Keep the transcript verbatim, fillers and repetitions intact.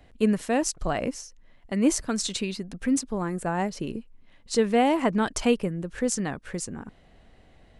In the first place, and this constituted the principal anxiety, Javert had not taken the prisoner prisoner.